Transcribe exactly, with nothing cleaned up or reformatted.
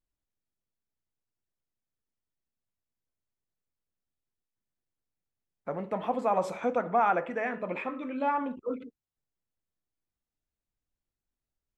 طب انت محافظ على صحتك بقى على كده يعني؟ طب الحمد لله يا عم، انت قلت.